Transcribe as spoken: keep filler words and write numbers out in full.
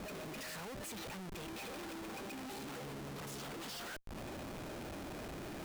traut sich an dich.